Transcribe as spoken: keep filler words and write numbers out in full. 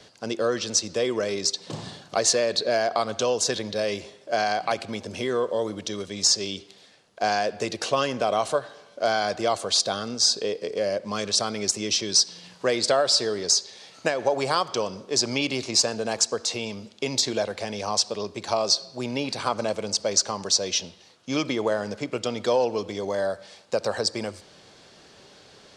and the urgency they raised, I said uh, on a Dáil sitting day uh, I could meet them here or we would do a V C. Uh, they declined that offer. Uh, the offer stands. Uh, uh, my understanding is the issues raised are serious. Now, what we have done is immediately send an expert team into Letterkenny Hospital because we need to have an evidence-based conversation. You'll be aware, and the people of Donegal will be aware, that there has been a